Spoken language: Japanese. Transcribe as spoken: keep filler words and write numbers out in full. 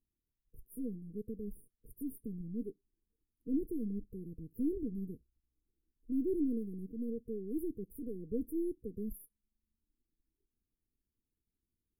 靴を投げ飛ばし、靴下に脱ぐ。おもちゃを持っていれば全部脱ぐ。投げるものがなくなるとわざと唾をベチーっと出す。